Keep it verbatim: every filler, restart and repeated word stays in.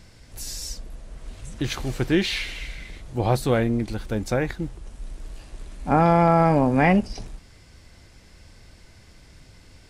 Ich rufe dich. Wo hast du eigentlich dein Zeichen? Ah, Moment.